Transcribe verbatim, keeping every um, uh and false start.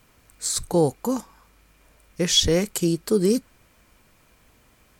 Skåko, jeg sjekk hit og dit.